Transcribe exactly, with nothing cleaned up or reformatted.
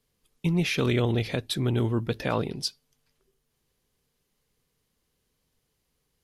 Initially only had to maneuver battalions.